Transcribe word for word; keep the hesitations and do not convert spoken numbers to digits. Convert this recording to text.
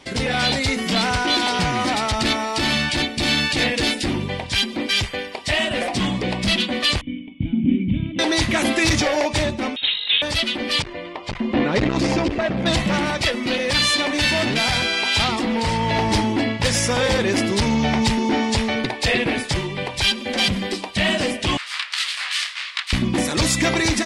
realizar. Eres tú, eres tú. De mi castillo que también una ilusión perfecta que me hace a mí volar. Amor, esa eres tú. Eres tú, eres tú. Esa luz que brilla.